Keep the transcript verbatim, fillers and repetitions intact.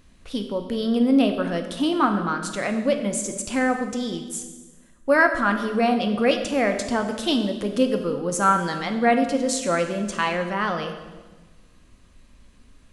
People being in the neighborhood came on the monster and witnessed its terrible deeds, whereupon he ran in great terror to tell the king that the Gigaboo was on them and ready to destroy the entire valley.